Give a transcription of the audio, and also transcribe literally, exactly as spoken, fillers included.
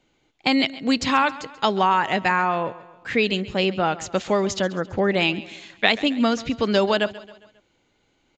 And we talked a lot about creating playbooks before we started recording. I think most people know what a